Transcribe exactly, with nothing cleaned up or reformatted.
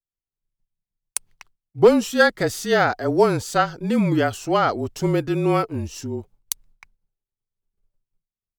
Bonsua kɛse a ɛwɔ nsa ne mmuaso a wotumi de noa nsuo.